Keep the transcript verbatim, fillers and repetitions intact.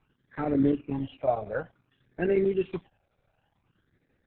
how to make them stronger, and they need to support